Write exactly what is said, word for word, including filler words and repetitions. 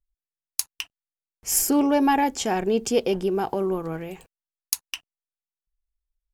Sulwe marachar nitie e gima oluorore.